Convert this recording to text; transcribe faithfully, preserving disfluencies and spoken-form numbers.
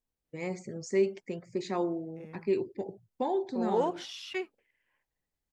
Mestre, não sei, que tem que fechar o, É. aquele, o po- ponto, não. Oxe,